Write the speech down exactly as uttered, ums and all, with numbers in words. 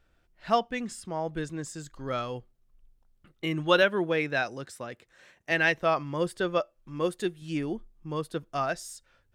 helping small businesses grow in whatever way that looks like. And I thought most of uh, most of you, most of us